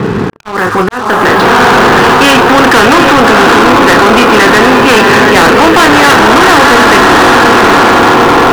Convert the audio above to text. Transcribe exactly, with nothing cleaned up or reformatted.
Au refuzat să plece. Ei spun că nu sunt mulțumiți de condițiile de muncă, iar compania nu le-a oferit.